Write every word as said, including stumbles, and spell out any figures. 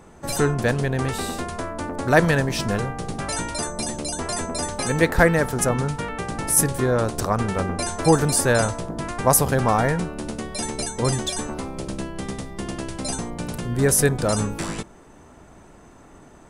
werden wir nämlich... Bleiben wir nämlich schnell. Wenn wir keine Äpfel sammeln, sind wir dran. Dann holt uns der was auch immer ein. Und wir sind dann